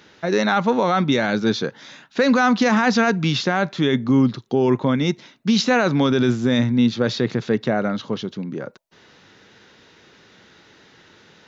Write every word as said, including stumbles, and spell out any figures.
این حرفا واقعا بی‌ارزشه. فکر می‌کنم که هر چقدر بیشتر توی گولد غور کنید بیشتر از مدل ذهنیش و شکل فکر کردنش خوشتون بیاد.